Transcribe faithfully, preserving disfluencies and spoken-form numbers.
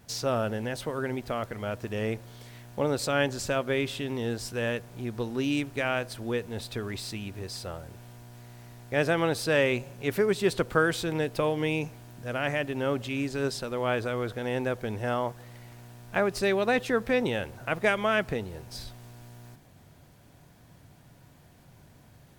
Son, and that's what we're going to be talking about today. One of the signs of salvation is that you believe God's witness to receive his Son. Guys, I'm going to say, if it was just a person that told me that I had to know Jesus, otherwise I was going to end up in hell, I would say, well, that's your opinion. I've got my opinions.